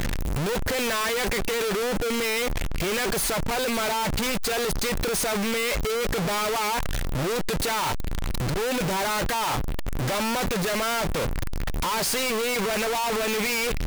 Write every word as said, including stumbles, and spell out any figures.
मुख्य नायक के रूप में हिनक सफल मराठी चलचित्र सब में एक बावा भूतचा, धूम धड़ाका, गम्मत जमात, आशी ही वनवा वनवी,